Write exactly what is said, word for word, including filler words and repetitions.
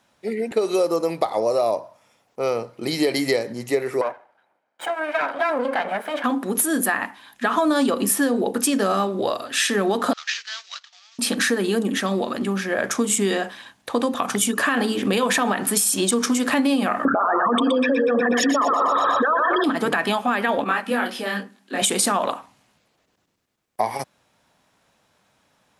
时时刻刻都能把握到。嗯，理解理解，你接着说。就是让让你感觉非常不自在。然后呢，有一次我不记得我是我可能是跟我同寝室的一个女生，我们就是出去偷偷跑出去看了一没有上晚自习，就出去看电影了。然后这件事情让她知道了，然后她立马就打电话让我妈第二天来学校了。啊。